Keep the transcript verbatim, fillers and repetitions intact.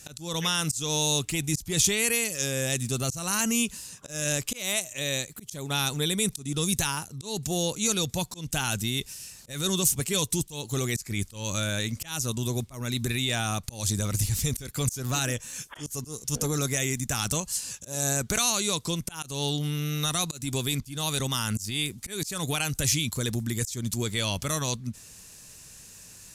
il tuo romanzo Che dispiacere, eh, edito da Salani, eh, che è, eh, qui c'è una, un elemento di novità, dopo, io le ho un po' contati, è venuto perché io ho tutto quello che hai scritto eh, in casa, ho dovuto comprare una libreria apposita praticamente per conservare tutto, tutto quello che hai editato, eh, però io ho contato una roba tipo ventinove romanzi, credo che siano quarantacinque le pubblicazioni tue che ho, però no,